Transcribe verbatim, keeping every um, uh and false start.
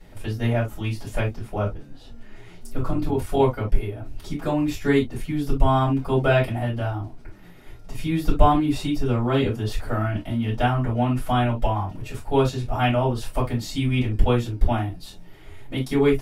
as they have the least effective weapons. You'll come to a fork up here. Keep going straight, defuse the bomb, go back and head down. Defuse the bomb you see to the right of this current, and you're down to one final bomb, which of course is behind all this fucking seaweed and poison plants. Make your way